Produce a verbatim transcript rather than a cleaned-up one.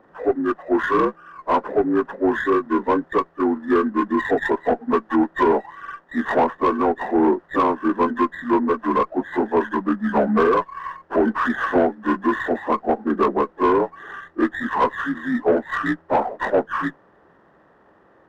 premier projet, un premier projet de vingt-quatre éoliennes de deux cent soixante mètres de hauteur qui sont installées entre quinze et vingt-deux kilomètres de la côte sauvage de Belle-Île-en-Mer pour une puissance de deux cent cinquante mégawattheures et qui sera suivi ensuite par trente-huit